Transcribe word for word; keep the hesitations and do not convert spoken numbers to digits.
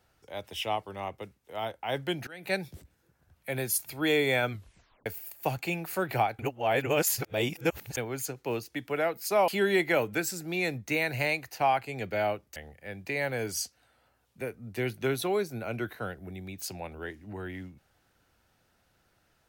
at the shop or not, but I, I've been drinking, and it's three a.m. I fucking forgot why it was made. It was supposed to be put out. So here you go. This is me and Dan Hank talking about, and Dan is that there's there's always an undercurrent when you meet someone, right, where you